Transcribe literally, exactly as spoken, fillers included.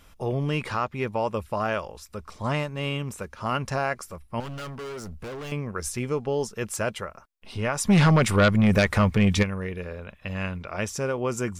only copy of all the files, the client names, the contacts, the phone numbers, billing, receivables, et cetera. He asked me how much revenue that company generated, and I said it was exactly